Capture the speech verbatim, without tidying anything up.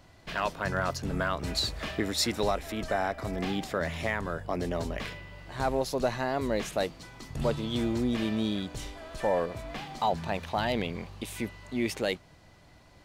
Alpine routes in the mountains, we've received a lot of feedback on the need for a hammer on the Nomic. Have also the hammer is like what you really need for alpine climbing. If you use like